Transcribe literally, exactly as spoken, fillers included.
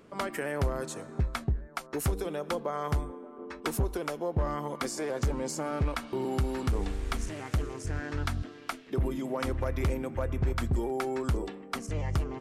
I'm trying watching. Who photo ne boba ho? Who photo ne boba ho? Me say I Jimmy Sano. Oh no. Me say I Jimmy Sano. The way you want your body, ain't nobody, baby, go low. Me say I Jimmy.